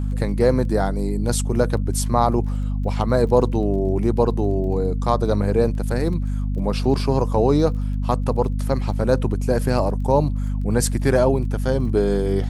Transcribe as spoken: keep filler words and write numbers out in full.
كان جامد يعني، الناس كلها كانت بتسمع له. وحماقي برضو ليه برضو قاعدة جماهيرية انت فاهم، ومشهور شهرة قوية، حتى برضو فاهم حفلاته بتلاقي فيها ارقام وناس كتيرة قوي انت فاهم بيحبوا